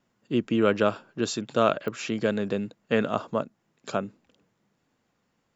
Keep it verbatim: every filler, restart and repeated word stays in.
A P Rajah Jacintha Abisheganaden and Ahmad Khan